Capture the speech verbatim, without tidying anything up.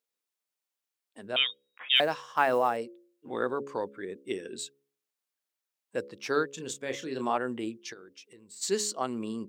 And then try to highlight, wherever appropriate, is that the church, and especially the modern day church, insists on mean